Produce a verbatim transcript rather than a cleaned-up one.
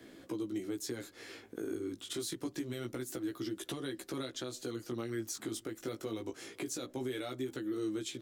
podobných veciach. Čo si pod tým vieme predstaviť, akože ktoré, ktorá časť elektromagnetického spektra to, lebo keď sa povie rádio, tak väčšinou